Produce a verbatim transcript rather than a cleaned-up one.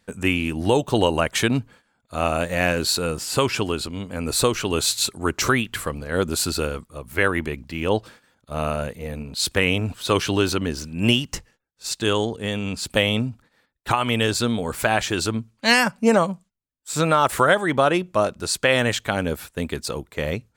the local election uh, as uh, socialism and the socialists retreat from there. This is a, a very big deal uh, in Spain. Socialism is neat still in Spain. Communism or fascism, eh, you know, it's not for everybody, but the Spanish kind of think it's okay.